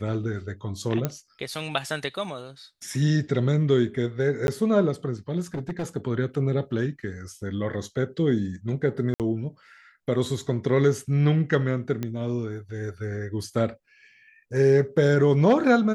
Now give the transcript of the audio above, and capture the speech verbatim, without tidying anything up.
De, de consolas. Que son bastante cómodos. Sí, tremendo, y que de, es una de las principales críticas que podría tener a Play, que este, lo respeto y nunca he tenido uno, pero sus controles nunca me han terminado de, de, de gustar. Eh, pero no, realmente